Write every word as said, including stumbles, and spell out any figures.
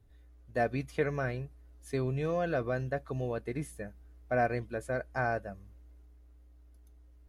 David Germain se unió a la banda como baterista, para reemplazar a Adam.